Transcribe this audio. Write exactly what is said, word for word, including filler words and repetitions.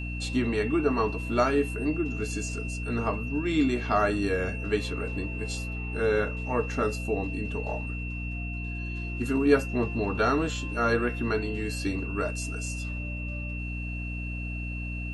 She gave me a good amount of life and good resistance, and have really high uh, evasion rating, which uh, are transformed into armor. If you just want more damage, I recommend using Rat's Nest.